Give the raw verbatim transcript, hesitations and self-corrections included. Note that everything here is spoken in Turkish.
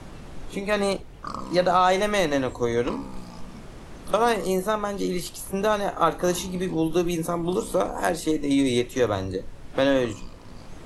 Çünkü hani ya da aileme en öne koyuyorum. Sonra insan bence ilişkisinde hani arkadaşı gibi bulduğu bir insan bulursa her şey de iyi, yetiyor bence. Ben öyle